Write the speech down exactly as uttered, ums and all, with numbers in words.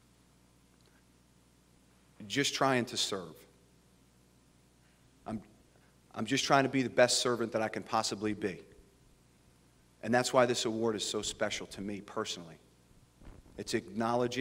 just trying to serve. I'm, I'm just trying to be the best servant that I can possibly be. And that's why this award is so special to me personally. It's acknowledging